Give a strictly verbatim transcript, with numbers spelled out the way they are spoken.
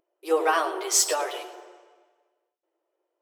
Your round is starting.